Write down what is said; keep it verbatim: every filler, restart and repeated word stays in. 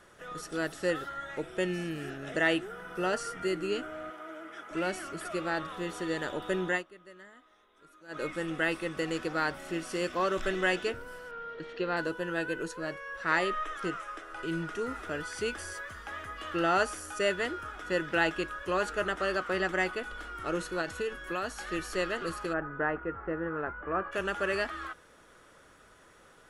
उसके बाद फिर ओपन ब्राइट प्लस दे दिए, प्लस उसके बाद फिर से देना ओपन ब्रैकेट देना है। उसके बाद ओपन ब्रैकेट देने के बाद फिर से एक और ओपन ब्रैकेट, उसके बाद ओपन ब्रैकेट, उसके बाद फाइव, फिर इंटू फिर सिक्स प्लस सेवन, फिर ब्रैकेट क्लोज करना पड़ेगा पहला ब्रैकेट, और उसके बाद फिर प्लस फिर सेवन, उसके बाद ब्रैकेट सेवन वाला क्लोज करना पड़ेगा।